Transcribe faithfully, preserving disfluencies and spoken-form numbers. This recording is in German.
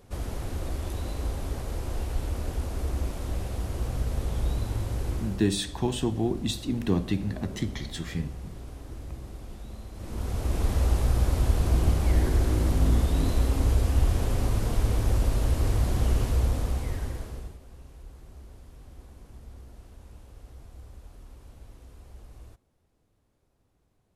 des Kosovo ist im dortigen Artikel zu finden.